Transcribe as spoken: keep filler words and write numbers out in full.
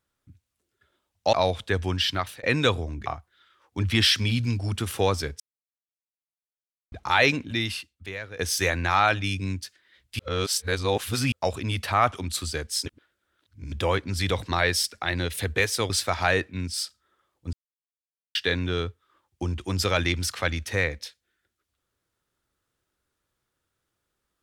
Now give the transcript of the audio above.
Auch der Wunsch nach Veränderung da. Und wir schmieden gute Vorsätze. Eigentlich wäre es sehr naheliegend, die also für sie auch in die Tat umzusetzen. Bedeuten sie doch meist eine Verbesserung des Verhaltens und Stände und unserer Lebensqualität.